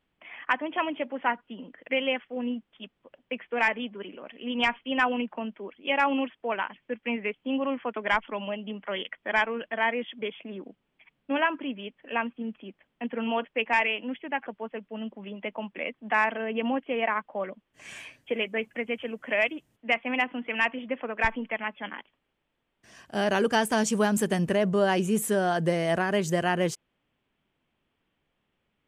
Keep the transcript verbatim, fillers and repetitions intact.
Atunci am început să ating relieful unui chip, textura ridurilor, linia fină a unui contur. Era un urs polar, surprins de singurul fotograf român din proiect, Rarul, Rareș Beșliu. Nu l-am privit, l-am simțit, într-un mod pe care nu știu dacă pot să-l pun în cuvinte complet, dar emoția era acolo. Cele douăsprezece lucrări, de asemenea, sunt semnate și de fotografi internaționali. Raluca, asta și voiam să te întreb, ai zis de Rareș, de Rareș.